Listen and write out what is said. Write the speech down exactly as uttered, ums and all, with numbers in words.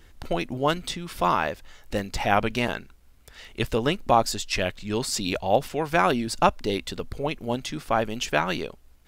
zero point one two five, then tab again. If the link box is checked, you'll see all four values update to the zero point one two five inch value.